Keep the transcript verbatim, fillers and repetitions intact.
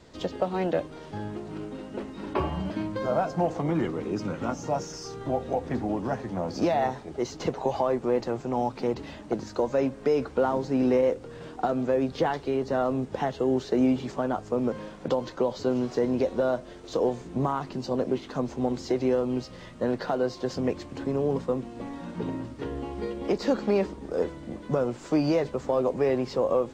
Just behind it. Now, that's more familiar, really, isn't it? That's, that's what, what people would recognise as yeah, an orchid. It's a typical hybrid of an orchid. It's got a very big, blousy lip, um, very jagged um, petals, so you usually find that from odontoglossums, and you get the sort of markings on it which come from oncidiums, and the colour's just a mix between all of them. It took me, a, well, three years before I got really sort of